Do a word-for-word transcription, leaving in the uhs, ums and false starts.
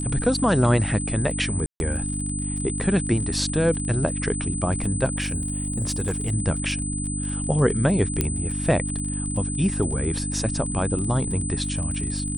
and because my line had connection with the Earth, it could have been disturbed electrically by conduction instead of induction, or it may have been the effect of ether waves set up by the lightning discharges